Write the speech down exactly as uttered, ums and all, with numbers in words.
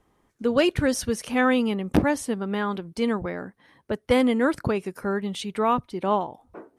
The waitress was carrying an impressive amount of dinnerware, but then an earthquake occurred and she dropped it all.